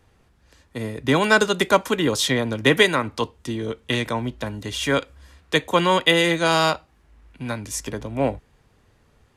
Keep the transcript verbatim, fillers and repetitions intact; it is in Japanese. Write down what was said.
えー、レオナルド・ディカプリオ主演のレベナントっていう映画を見たんです。で、この映画なんですけれども、